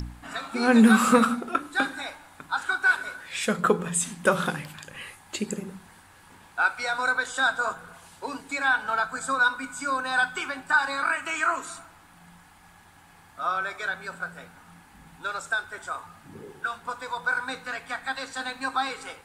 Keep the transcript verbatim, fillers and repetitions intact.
Oh no. Sciocco basito. Ci credo. Abbiamo rovesciato un tiranno la cui sola ambizione era diventare il re dei Rus. Oleg era mio fratello. Nonostante ciò, non potevo permettere che accadesse nel mio paese.